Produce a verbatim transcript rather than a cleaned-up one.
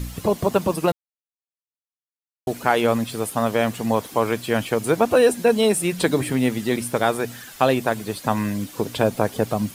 po, potem pod względem i oni się zastanawiają, czemu otworzyć i on się odzywa, to, jest, to nie jest nic, czego byśmy nie widzieli sto razy, ale i tak gdzieś tam, kurczę, takie tam